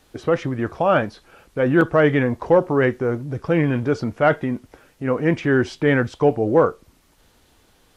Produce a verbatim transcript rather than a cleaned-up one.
especially with your clients, that you're probably going to incorporate the, the cleaning and disinfecting, you know, into your standard scope of work.